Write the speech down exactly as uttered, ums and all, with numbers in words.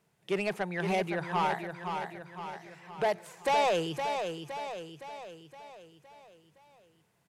Getting it from your head, your heart, your heart, your heart. But faith, faith, faith, faith, faith, faith.